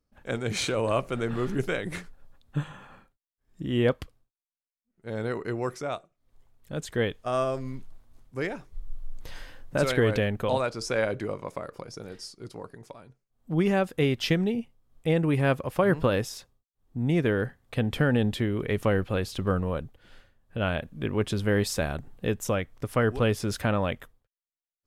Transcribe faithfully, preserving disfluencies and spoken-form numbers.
and they show up and they move your thing. Yep. And it it works out. That's great. Um, but yeah. That's so anyway, great, Dan Cole. All that to say, I do have a fireplace, and it's it's working fine. We have a chimney, and we have a fireplace. Mm-hmm. Neither can turn into a fireplace to burn wood, and I, which is very sad. It's like the fireplace what? is kind of like